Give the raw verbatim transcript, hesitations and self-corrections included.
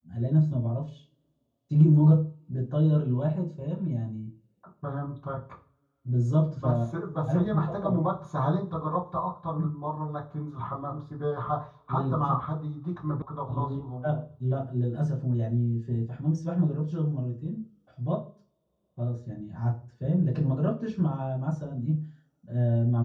هلاقي نفسي ما بعرفش. تيجي الموجة بتطير الواحد، فاهم يعني. فهمتك. بالظبط. ف بس بس عارف هي محتاجة الموضوع. ممارسة. هل انت جربت اكتر من مرة انك تنزل حمام سباحة حتى مع للأسف. حد يديك مجال كده وخلاص و... لا لا، للأسف يعني في في حمام السباحة ما جربتش غير مرتين، إحباط. خلاص يعني قعدت فاهم، لكن ما جربتش مع مثلا إيه، آه، مع